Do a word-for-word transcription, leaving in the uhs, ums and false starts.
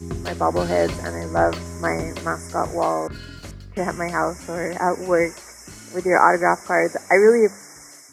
my bobbleheads, and I love my mascot wall at my house or at work with your autograph cards. I really